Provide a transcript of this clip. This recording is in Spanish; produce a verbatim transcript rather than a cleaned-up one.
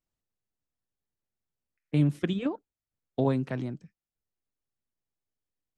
¿En frío o en caliente?